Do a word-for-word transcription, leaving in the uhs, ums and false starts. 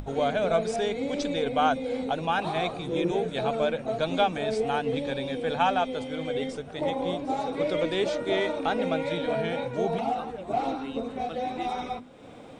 हुआ है और अब से कुछ देर बाद अनुमान है कि ये लोग यहाँ पर गंगा में स्नान भी करेंगे। फिलहाल आप तस्वीरों में देख सकते हैं कि उत्तर प्रदेश के अन्य मंत्री जो हैं वो भी